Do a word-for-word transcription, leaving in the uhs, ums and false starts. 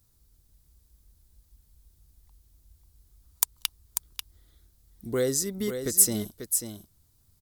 Brɛdze bi petse.